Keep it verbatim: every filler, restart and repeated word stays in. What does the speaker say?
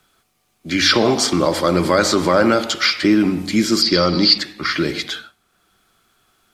Die Chancen auf eine weiße Weihnacht stehen dieses Jahr nicht schlecht.